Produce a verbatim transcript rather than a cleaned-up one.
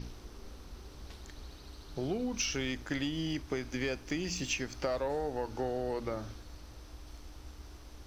лучшие клипы две тысячи второго года